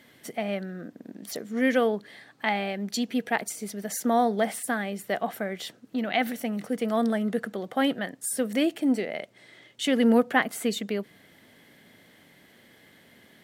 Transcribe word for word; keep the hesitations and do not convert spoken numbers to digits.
um, sort of rural um, G P practices with a small list size that offered, you know, everything, including online bookable appointments. So if they can do it, surely more practices should be able